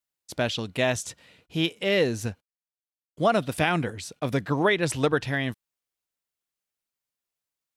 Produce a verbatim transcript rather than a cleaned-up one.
special guest. He is one of the founders of the greatest libertarian